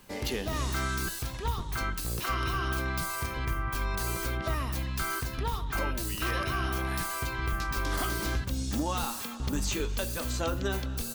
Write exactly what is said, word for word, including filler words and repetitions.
ten. Moi, Monsieur Utterson,